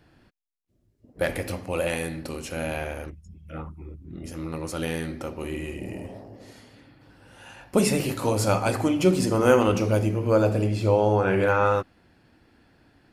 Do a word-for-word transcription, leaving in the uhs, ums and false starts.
Perché è troppo lento, cioè mi sembra una cosa lenta, poi... Poi sai che cosa? Alcuni giochi secondo me vanno giocati proprio alla televisione, grande.